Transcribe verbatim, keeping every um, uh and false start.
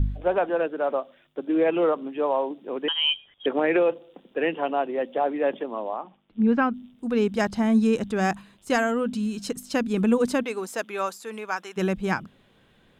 ဘက်ကပြောလဲဆိုတော့ဘယ်သူရဲ့လို့တော့မပြောပါဘူးဟိုဒီကျွန်တော်တို့သတင်းဌာနတွေကကြားပြီးသားဖြစ်မှာပါမျိုးစောင့်ဥပဒေပြဋ္ဌာန်းရေးအတွက်ဆရာတော်တို့ဒီချက်ပြင်ဘလို့အချက်တွေကိုဆက်ပြီးတော့ဆွေးနွေးပါသေးတယ်လေဖေ